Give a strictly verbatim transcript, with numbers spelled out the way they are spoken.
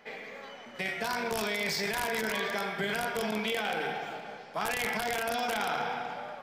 de tango de escenario en el Campeonato Mundial. Pareja ganadora.